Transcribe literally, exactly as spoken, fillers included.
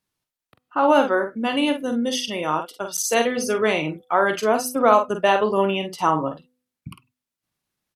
However, many of the Mishnayot of Seder Zeraim are addressed throughout the Babylonian Talmud.